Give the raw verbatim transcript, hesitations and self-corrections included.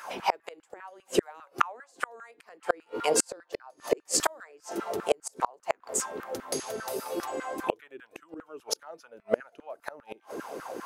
have been traveling throughout our story country in search of big stories in small towns. Located in Two Rivers, Wisconsin, in Manitowoc County,